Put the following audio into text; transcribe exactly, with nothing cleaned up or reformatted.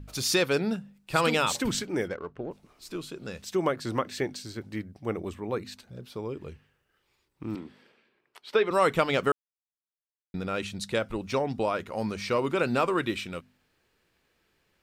To seven coming still, up. Still sitting there, that report. Still sitting there. Still makes as much sense as it did when it was released. Absolutely. Hmm. Stephen Rowe coming up very in the nation's capital. John Blake on the show. We've got another edition of